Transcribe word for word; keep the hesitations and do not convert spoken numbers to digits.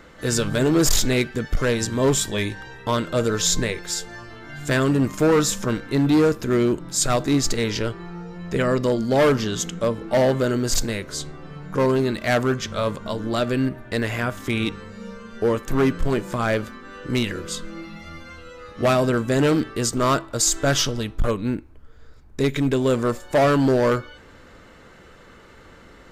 is a venomous snake that preys mostly on other snakes. Found in forests from India through Southeast Asia, they are the largest of all venomous snakes, growing an average of eleven and a half feet or three point five meters. While their venom is not especially potent, they can deliver far more